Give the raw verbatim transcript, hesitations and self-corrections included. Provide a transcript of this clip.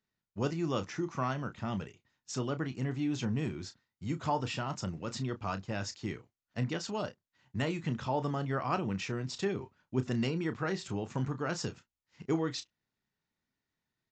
Whether you love true crime or comedy, celebrity interviews or news, you call the shots on what's in your podcast queue. And guess what? Now you can call them on your auto insurance too with the Name Your Price tool from Progressive. It works